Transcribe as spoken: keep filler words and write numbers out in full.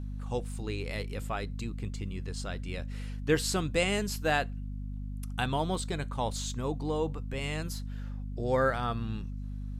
hopefully, if I do continue this idea. There's some bands that I'm almost going to call snow globe bands, or um,